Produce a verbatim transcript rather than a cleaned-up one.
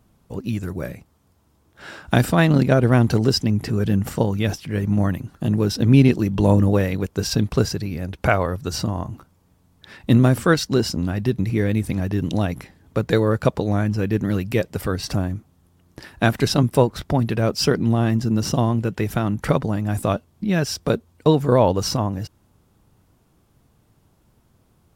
Well, either way. I finally got around to listening to it in full yesterday morning, and was immediately blown away with the simplicity and power of the song. In my first listen, I didn't hear anything I didn't like, but there were a couple lines I didn't really get the first time. After some folks pointed out certain lines in the song that they found troubling, I thought, yes, but overall the song is